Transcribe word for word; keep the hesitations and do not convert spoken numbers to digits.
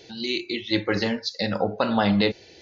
It represents an open-minded